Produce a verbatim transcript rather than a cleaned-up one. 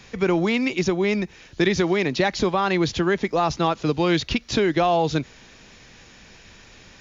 But a win is a win that is a win. And Jack Silvani was terrific last night for the Blues. Kicked two goals and